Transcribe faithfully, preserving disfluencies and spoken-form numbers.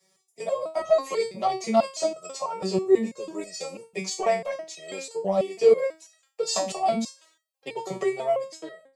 you know, and hopefully ninety-nine percent of the time there's a really good reason explained back to you as to why you do it. But sometimes people can bring their own experience.